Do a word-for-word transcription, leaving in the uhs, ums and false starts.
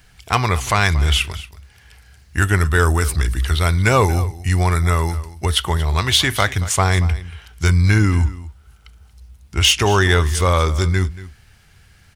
I'm going to find this one. You're going to bear with me because I know you want to know what's going on. Let me see if I can find the new, the story of uh, the new